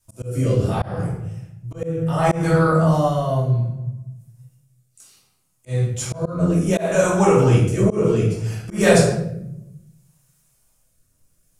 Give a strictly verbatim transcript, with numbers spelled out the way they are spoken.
the field hiring. But either um, internally, yeah, it would have leaked. It would have leaked. But yes,